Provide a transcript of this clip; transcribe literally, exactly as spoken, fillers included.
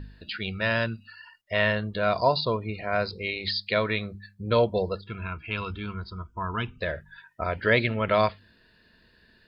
the Tree Man, and uh, also he has a scouting noble that's going to have Hail of Doom that's on the far right there. Uh, Dragon went off